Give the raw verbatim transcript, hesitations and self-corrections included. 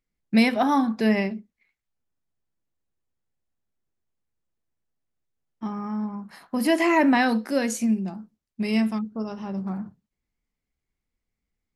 没哦，对。哦，我觉得他还蛮有个性的。梅艳芳说到他的话。